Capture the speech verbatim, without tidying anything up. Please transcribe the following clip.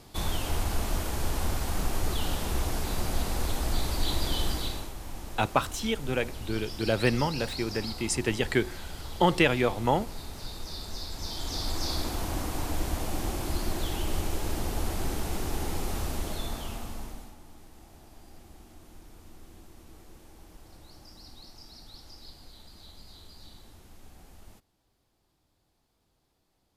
À partir de, la, de, de l'avènement de la féodalité. C'est-à-dire que, antérieurement,